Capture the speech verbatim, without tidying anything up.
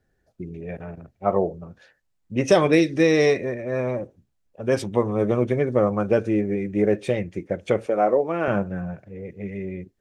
Quindi era a Roma. Diciamo, dei, de- eh, adesso poi mi è venuto in mente, però mangiati di, di recenti, carciofi alla romana e,